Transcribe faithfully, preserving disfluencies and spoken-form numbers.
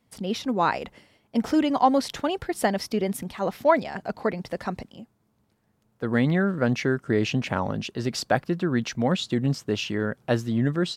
nationwide, including almost twenty percent of students in California, according to the company. The Rainier Venture Creation Challenge is expected to reach more students this year as the university